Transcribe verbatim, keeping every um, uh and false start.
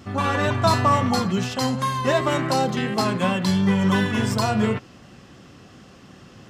quarenta palmos do chão, levantar devagarinho, não pisar meu